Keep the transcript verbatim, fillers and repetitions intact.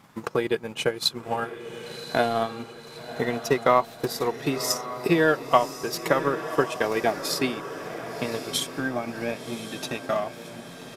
complete it and then show you some more. Um, you're going to take off this little piece here off this cover. First you got to lay down the seat, and there's a screw under it you need to take off.